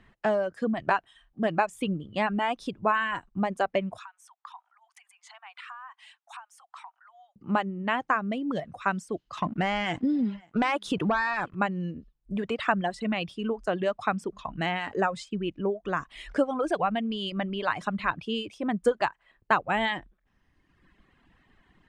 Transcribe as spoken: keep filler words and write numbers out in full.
เออคือเหมือนแบบเหมือนแบบสิ่งนี้อะแม่คิดว่ามันจะเป็นความสุขของลูกจริงๆใช่ไหมถ้าความสุขของลูกมันหน้าตาไม่เหมือนความสุขของแม่แม่คิดว่ามันยุติธรรมแล้วใช่ไหมที่ลูกจะเลือกความสุขของแม่แล้วชีวิตลูกล่ะคือฟังรู้สึกว่ามันมีมันมีหลายคำถามที่ที่มันจึกอะแต่ว่า